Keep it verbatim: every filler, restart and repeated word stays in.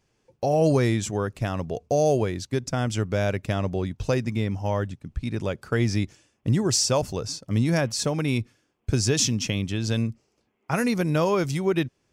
always were accountable, always. Good times or bad, accountable. You played the game hard. You competed like crazy, and you were selfless. I mean, you had so many position changes, and I don't even know if you would have